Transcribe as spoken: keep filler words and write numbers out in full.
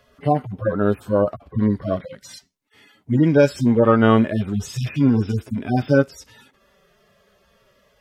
capital partners for our upcoming projects. We invest in what are known as recession-resistant assets,